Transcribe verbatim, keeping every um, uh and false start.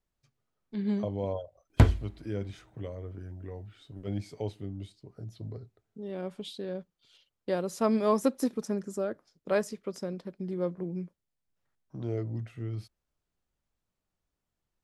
Mhm. Aber ich würde eher die Schokolade wählen, glaube ich. So, wenn ich es auswählen müsste, eins von beiden. Ja, verstehe. Ja, das haben auch siebzig Prozent gesagt. dreißig Prozent hätten lieber Blumen. Ja, gut, tschüss.